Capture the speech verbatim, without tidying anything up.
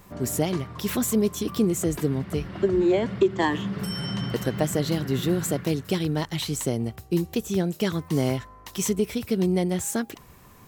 ou celles qui font ces métiers qui ne cessent de monter. Premier étage. Notre passagère du jour s'appelle Karima Hachisen, une pétillante quarantenaire qui se décrit comme une nana simple